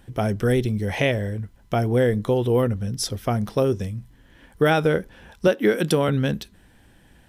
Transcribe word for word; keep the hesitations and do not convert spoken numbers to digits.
by braiding your hair, by wearing gold ornaments or fine clothing. Rather, let your adornment